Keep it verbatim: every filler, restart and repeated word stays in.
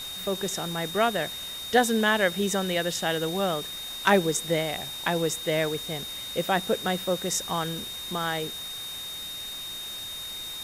focus on my brother. Doesn't matter if he's on the other side of the world. I was there. I was there with him. If I put my focus on my